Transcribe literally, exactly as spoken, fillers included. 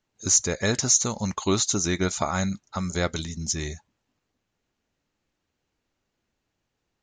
ist der älteste und größte Segelverein am Werbellinsee.